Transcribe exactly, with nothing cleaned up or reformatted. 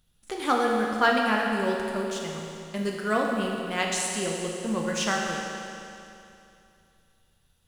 and Helen were climbing out of the old coach now, and the girl named Madge Steele looked them over sharply.